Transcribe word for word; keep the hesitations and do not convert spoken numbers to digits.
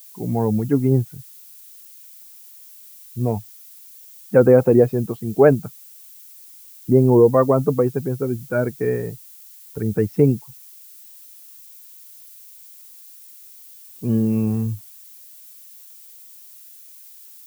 como muchos piensan. No, ya te gastaría ciento cincuenta. Y en Europa, ¿cuántos países piensas visitar? Que treinta y cinco. Mm,